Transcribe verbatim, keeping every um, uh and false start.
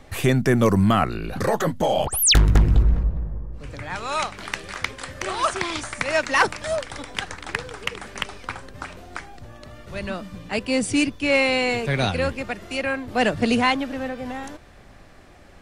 Gente normal. Rock and Pop. ¡Bravo! Gracias. Medio aplauso. Bueno, hay que decir que, que creo que partieron... Bueno, feliz año primero que nada.